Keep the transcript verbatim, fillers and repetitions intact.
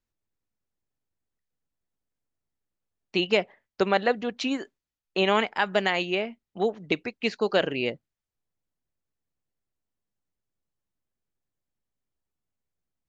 ठीक है। तो मतलब जो चीज इन्होंने अब बनाई है वो डिपिक्ट किसको कर रही है?